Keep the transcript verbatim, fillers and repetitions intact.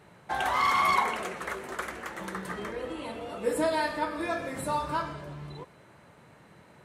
หรือไทยแลนด์ครับเลือกหนึ่งซองครับ